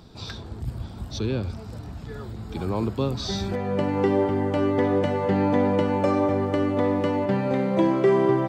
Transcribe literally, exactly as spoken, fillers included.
So yeah, getting on the bus.